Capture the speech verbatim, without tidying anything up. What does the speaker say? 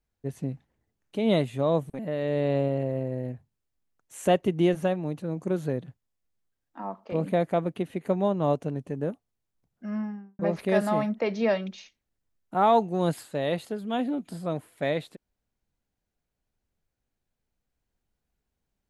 Assim, quem é jovem, é... sete dias é muito num cruzeiro. Ah, ok. Porque acaba que fica monótono, entendeu? Hum, vai Porque ficando assim, entediante. há algumas festas, mas não são festas